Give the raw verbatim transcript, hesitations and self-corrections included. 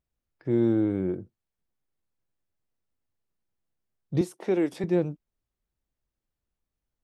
그 리스크를 최대한